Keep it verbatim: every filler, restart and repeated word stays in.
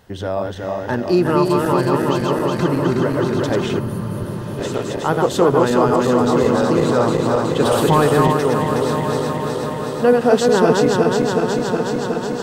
And even after five hours, pretty good representation. I've got some of my eyes, these are just five hours. No personalities,